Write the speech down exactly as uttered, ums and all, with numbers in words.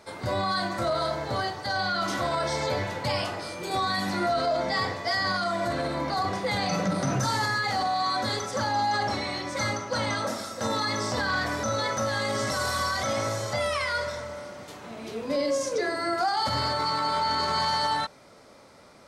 Mister